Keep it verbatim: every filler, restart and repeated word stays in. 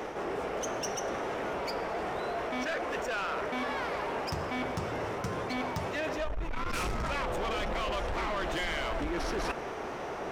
Check the time. Now that's what I call a power jam. The assist.